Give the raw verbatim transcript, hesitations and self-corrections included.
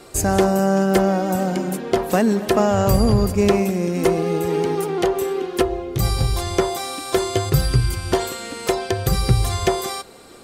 सा पल पाओगे,